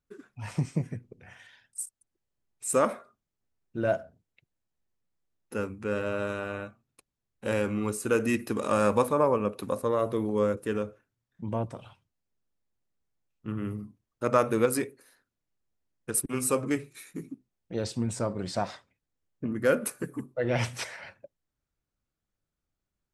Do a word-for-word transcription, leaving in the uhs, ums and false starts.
صح؟ لا. طب آه، آه، الممثلة دي بتبقى بطلة ولا بتبقى طالعة عدو كده؟ بطل. مم. غادة عبد الرازق؟ ياسمين صبري؟ ياسمين صبري صح. بجد؟ بجد.